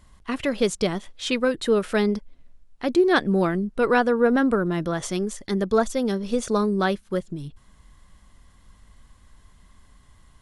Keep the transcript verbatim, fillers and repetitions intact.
After his death, she wrote to a friend, "I do not mourn, but rather remember my blessings and the blessing of his long life with me."